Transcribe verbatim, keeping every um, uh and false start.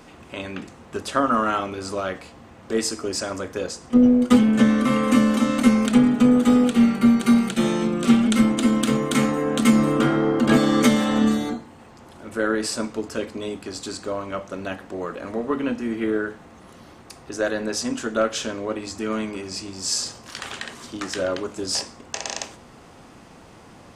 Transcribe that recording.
and the turnaround is like, basically sounds like this. A very simple technique is just going up the neck board. And what we're going to do here is that in this introduction, what he's doing is he's he's uh, with his